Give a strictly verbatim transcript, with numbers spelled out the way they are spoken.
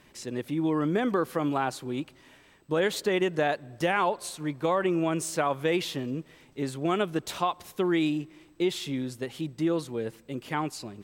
And if you will remember from last week, Blair stated that doubts regarding one's salvation is one of the top three issues that he deals with in counseling.